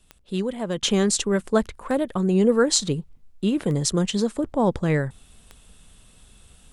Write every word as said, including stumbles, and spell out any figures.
He would have a chance to reflect credit on the university, even as much as a football player.